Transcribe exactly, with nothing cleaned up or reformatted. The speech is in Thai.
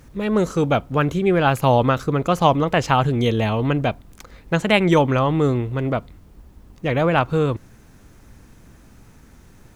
ไม่มึงคือแบบวันที่มีเวลาซ้อมอะคือมันก็ซ้อมตั้งแต่เช้าถึงเย็นแล้วมันแบบนักแสดงยมแล้วมึงมันแบบอยากได้เวลาเพิ่ม